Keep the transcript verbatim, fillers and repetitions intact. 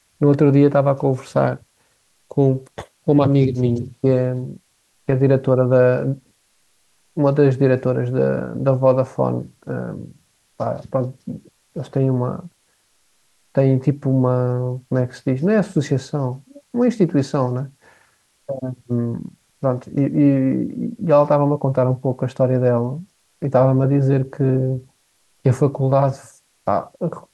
No outro dia estava a conversar com, com uma amiga minha, que é, que é diretora da, uma das diretoras da, da Vodafone. Um, pá, pronto, eles têm uma, têm tipo uma, como é que se diz? Não é associação, uma instituição, né? Hum, pronto, e, e, e ela estava-me a contar um pouco a história dela e estava-me a dizer que, que a faculdade, pá,